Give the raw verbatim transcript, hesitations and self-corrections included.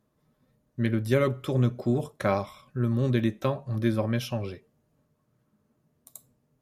Mais le dialogue tourne court car, le monde et les temps ont désormais changé.